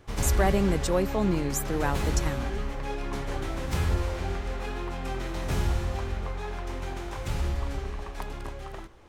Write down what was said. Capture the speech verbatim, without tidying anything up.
spreading the joyful news throughout the town.